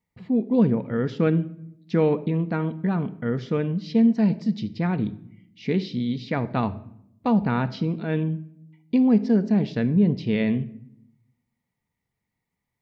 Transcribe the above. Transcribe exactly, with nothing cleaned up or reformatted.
父若有儿孙，就应当让儿孙先在自己家里学习孝道，报答亲恩，因为这在神面前